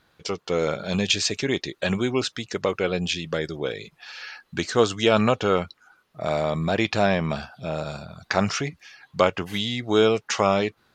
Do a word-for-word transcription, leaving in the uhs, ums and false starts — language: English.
uh, energy security. And we will speak about L N G, by the way, because we are not a, a maritime uh, country, but we will try